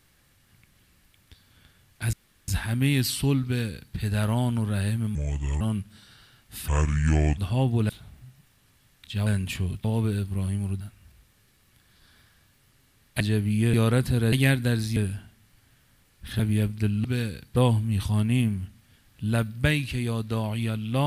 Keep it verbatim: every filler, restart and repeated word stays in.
از همه صلب پدران و رحم مادران فریادها بلند جوان شد. باب ابراهیم رو دن عجبیه یارت رد اگر در زیر خبی عبدالله به راه میخوانیم لبیک یا داعی الله